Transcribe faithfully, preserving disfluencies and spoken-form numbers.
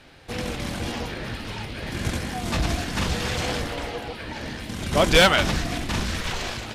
God damn it!